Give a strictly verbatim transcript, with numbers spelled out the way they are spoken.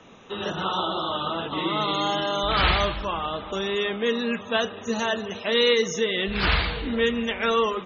فاطم الفتها الحزن من عود